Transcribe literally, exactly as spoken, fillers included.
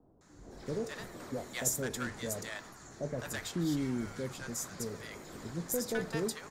Did it? Did it? Yeah. Yes, that turret is dead. dead. That's actually huge. That's, that's, that's big. Is this turret dead too?